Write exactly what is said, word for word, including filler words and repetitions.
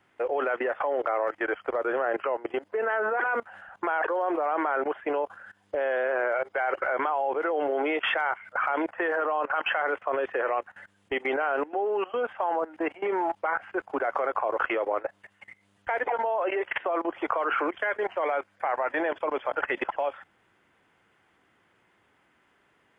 اولویت‌هامون قرار گرفته و داریم انجام میدیم. به نظرم مردم هم دارن ملموس اینو در معابر عمومی شهر، هم تهران هم شهرستان‌های تهران میبینن. موضوع ساماندهی بحث کودکان کار و خیابانه. قریب ما یک سال بود که کارو شروع کردیم که حالا از فروردین امسال به صورت خیلی خاص